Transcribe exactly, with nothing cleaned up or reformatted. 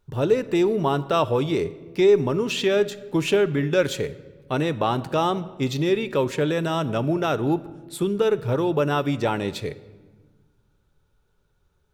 ભલે તેવું માનતા હોઈએ, કે મનુષ્ય જ કુશળ બિલ્ડર છે, અને બાંધકામ ઇજનેરી કૌશલ્યના નમૂનારૂપ સુંદર ઘરો બનાવી જાણે છે.